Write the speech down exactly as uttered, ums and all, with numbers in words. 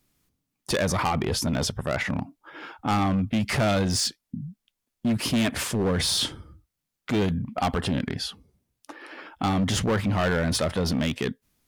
to as a hobbyist than as a professional, um, because you can't force good opportunities. Um, just working harder and stuff doesn't make it